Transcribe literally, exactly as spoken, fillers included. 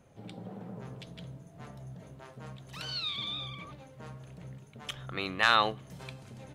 I mean, now